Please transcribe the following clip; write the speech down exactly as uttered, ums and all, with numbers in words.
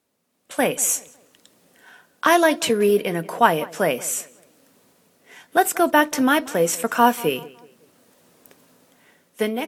Place. I like to read in a quiet place. Let's go back to my place for coffee. The next